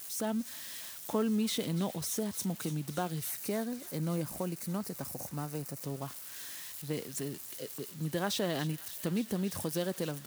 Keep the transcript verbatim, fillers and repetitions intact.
פורסם, כל מי שאינו עושה עצמו כמדבר הפקר, אינו יכול לקנות את החוכמה ואת התורה. וזה מדרש שאני תמיד תמיד חוזרת אליו